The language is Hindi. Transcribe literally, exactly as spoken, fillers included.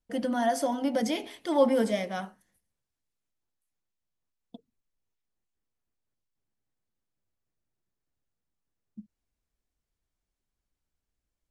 कि तुम्हारा सॉन्ग भी बजे तो वो भी हो जाएगा।